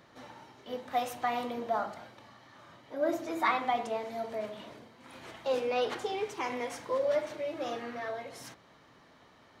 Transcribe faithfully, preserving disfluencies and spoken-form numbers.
replaced by a new building. It was designed by Daniel Burnham. In nineteen ten, the school was renamed Miller School.